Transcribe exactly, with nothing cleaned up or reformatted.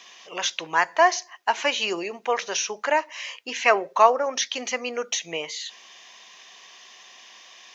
Les tomates, afegiu-hi un pols de sucre i feu-ho coure uns quinze minuts més.